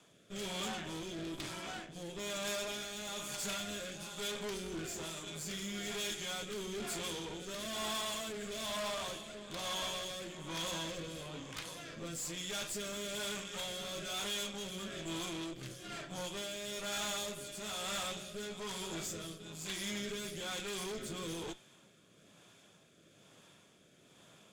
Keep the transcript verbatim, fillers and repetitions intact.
بود موقع رفتنت ببوسم زیر گلو تو وای وای وای وای وصیت مادرمون بود موقع رفتن ببوسم زیر گلو تو